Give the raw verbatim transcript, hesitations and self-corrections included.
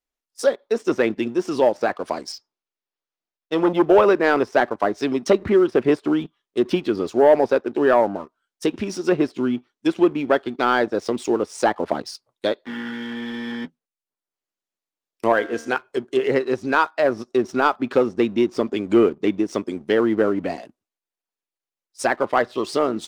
So it's the same thing. This is all sacrifice. And when you boil it down, it's sacrifice. And we take periods of history, it teaches us. We're almost at the three-hour mark. Take pieces of history. This would be recognized as some sort of sacrifice. Okay. All right. It's not. It, it, it's not as. It's not because they did something good. They did something very, very bad. Sacrificed their sons